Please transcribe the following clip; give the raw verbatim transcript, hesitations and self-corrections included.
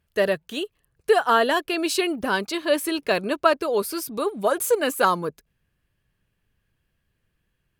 ترقی تہٕ اعلی کمیشن ڈھانچہٕ حٲصل کرنہٕ پتہٕ اوسُس بہٕ وولسنس آمت۔